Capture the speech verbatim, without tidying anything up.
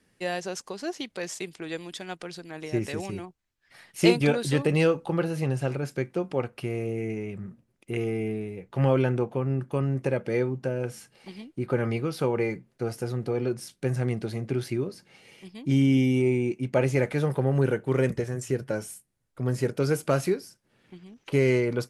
esas cosas y pues influyen mucho en la personalidad Sí, de sí, sí. uno. E Sí, yo, yo he incluso, tenido conversaciones al respecto porque, eh, como hablando con, con terapeutas ujú, y con amigos sobre todo este asunto de los pensamientos intrusivos ujú, y, y pareciera que son como muy recurrentes en ciertas, como en ciertos espacios ujú. que los